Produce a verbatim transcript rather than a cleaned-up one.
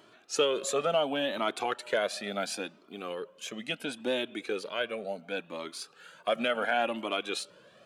So so then I went and I talked to Cassie and I said, you know, should we get this bed? Because I don't want bed bugs. I've never had them, but I just,